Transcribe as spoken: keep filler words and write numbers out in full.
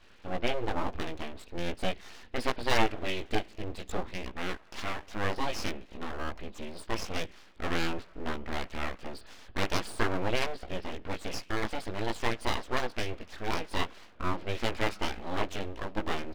within the role-playing games community. This episode we dipped into talking about characterisation in our R P Gs, especially around non-player characters. My guest Simon Williams is a British artist and illustrator, as well as being the creator of the fantastic Legend of the Bones